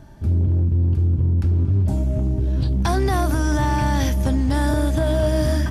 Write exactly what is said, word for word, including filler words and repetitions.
Another life, another